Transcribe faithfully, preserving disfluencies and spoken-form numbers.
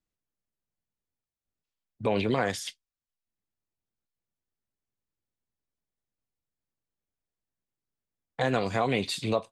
Bom demais. É, não, realmente, não dá